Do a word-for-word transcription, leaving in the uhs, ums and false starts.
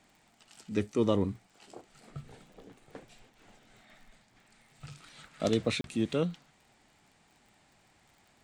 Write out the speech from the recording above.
দেখতেও দারুণ। আর এই পাশে কি এটা?